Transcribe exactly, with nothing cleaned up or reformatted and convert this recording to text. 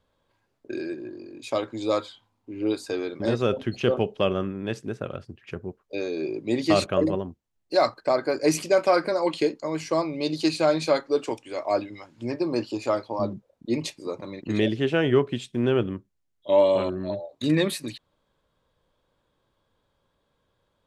Ee, şarkıcıları severim. En Mesela Türkçe son poplardan ne, ne seversin Türkçe pop? e, Melike Tarkan Şahin. falan mı? Yok, Tarkan. Eskiden Tarkan'a okey ama şu an Melike Şahin'in şarkıları çok güzel, albümü. Dinledin mi Melike Şahin son albüm? Yeni çıktı zaten Melike Şahin. Melike Şahin yok, hiç dinlemedim Aa, albümünü. dinlemişsindir.